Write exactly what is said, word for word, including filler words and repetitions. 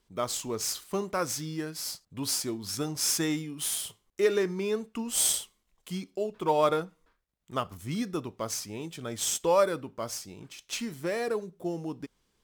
das suas fantasias, dos seus anseios, elementos que outrora, na vida do paciente, na história do paciente, tiveram como